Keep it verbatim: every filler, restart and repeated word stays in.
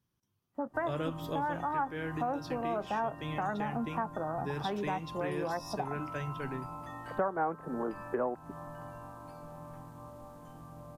So Brett, Arabs often off, prepared in the city, shopping and chanting their strange prayers several times a day. Star Mountain was built